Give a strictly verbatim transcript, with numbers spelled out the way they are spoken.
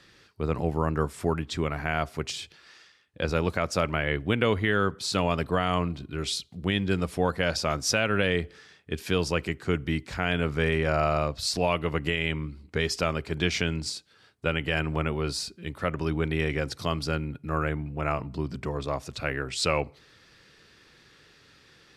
with an over-under of forty-two and a half, which, as I look outside my window here, snow on the ground, there's wind in the forecast on Saturday. It feels like it could be kind of a uh, slog of a game based on the conditions. Then again, when it was incredibly windy against Clemson, Notre Dame went out and blew the doors off the Tigers. So